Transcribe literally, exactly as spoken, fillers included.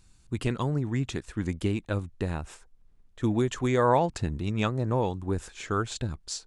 We can only reach it through the gate of death, to which we are all tending, young and old, with sure steps.